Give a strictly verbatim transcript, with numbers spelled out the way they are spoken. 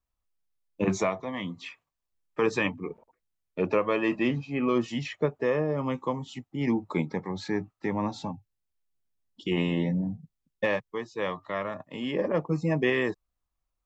Exatamente. Por exemplo, eu trabalhei desde logística até uma e-commerce de peruca, então para você ter uma noção. Que, né? É, pois é, o cara. E era coisinha besta.